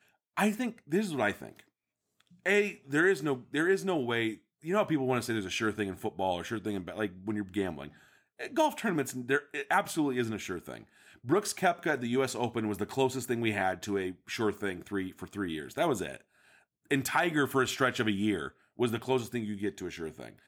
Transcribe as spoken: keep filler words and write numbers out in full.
I think, this is what I think. A, there is no there is no way, you know how people want to say there's a sure thing in football or sure thing in, like when you're gambling. Golf tournaments, there it absolutely isn't a sure thing. Brooks Koepka at the U S Open was the closest thing we had to a sure thing three for three years. That was it. And Tiger for a stretch of a year was the closest thing you get to a sure thing.